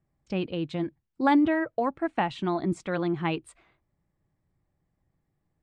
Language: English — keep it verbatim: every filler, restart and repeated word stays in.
estate agent, lender, or professional in Sterling Heights.